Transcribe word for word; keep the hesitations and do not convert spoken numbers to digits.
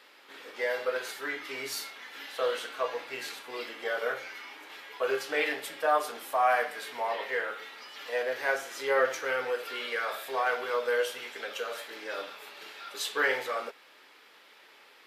Again, but it's three-piece, so there's a couple pieces glued together. But it's made in two thousand five, this model here. And it has the Z R trim with the uh, flywheel there, so you can adjust the, uh, the springs on the